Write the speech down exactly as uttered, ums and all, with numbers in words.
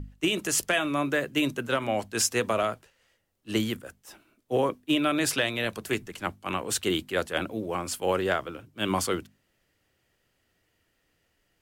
Det är inte spännande, det är inte dramatiskt, det är bara livet. Och innan ni slänger er på Twitterknapparna och skriker att jag är en oansvarig jävel med en massa ut